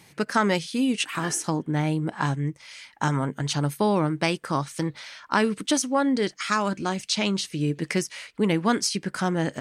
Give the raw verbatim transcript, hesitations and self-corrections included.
become a huge household name um, um, on, on Channel four, on Bake Off. And I just wondered how had life changed for you? Because, you know, once you become a,